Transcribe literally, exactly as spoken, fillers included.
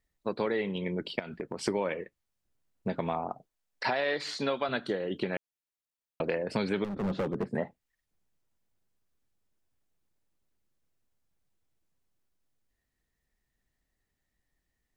のトレーニングの期間ってこうすごい、なんかまあ、耐え忍ばなきゃいけないので、その自分との勝負ですね。